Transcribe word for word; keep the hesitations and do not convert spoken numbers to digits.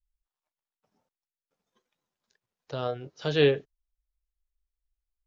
일단 사실